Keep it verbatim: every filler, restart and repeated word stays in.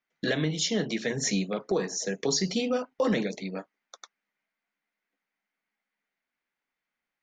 La medicina difensiva può essere positiva o negativa.